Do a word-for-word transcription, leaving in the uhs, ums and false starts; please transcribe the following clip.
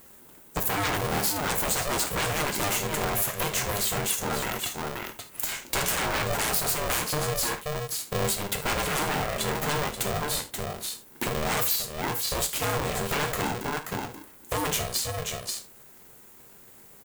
The following list offers a host presentation tool for each resource format. Digital web processing methods using development and product tools, P D Fs, S Q L, barcode, images, images.